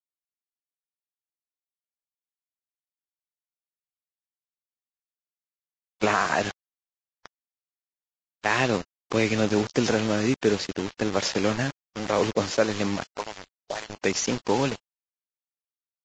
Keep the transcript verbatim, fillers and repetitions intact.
Claro, claro. Puede que no te guste el Real Madrid, pero si te gusta el Barcelona, Raúl González le marcó cuarenta y cinco goles.